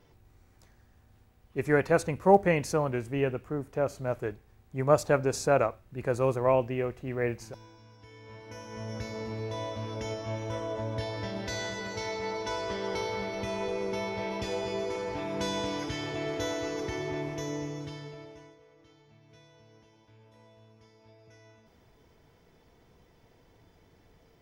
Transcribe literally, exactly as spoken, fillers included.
If you are testing propane cylinders via the proof test method, you must have this set up because those are all D O T rated cylinders.